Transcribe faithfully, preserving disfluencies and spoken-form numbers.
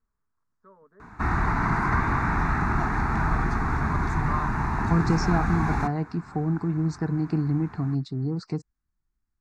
और जैसे आपने बताया कि फ़ोन को यूज़ करने की लिमिट होनी चाहिए, उसके